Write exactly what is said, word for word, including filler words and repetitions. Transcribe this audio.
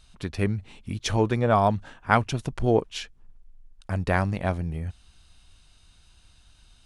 at him, each holding an arm, out of the porch and down the avenue.